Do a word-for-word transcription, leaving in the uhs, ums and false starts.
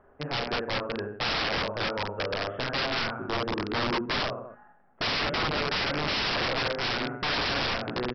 این خط فاصله فاصله فاصله داشتن محدوده ورودی روزها